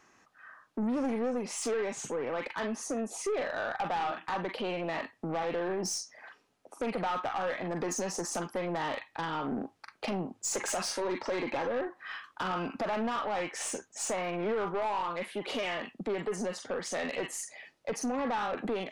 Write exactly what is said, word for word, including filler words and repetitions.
really, really seriously. Like, I'm sincere about advocating that writers think about the art and the business as something that um, can successfully play together. Um, but I'm not like s- saying you're wrong if you can't be a business person. It's it's more about being